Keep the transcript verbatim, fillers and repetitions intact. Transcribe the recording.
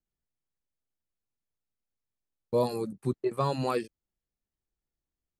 Bon, pour des vents, moi,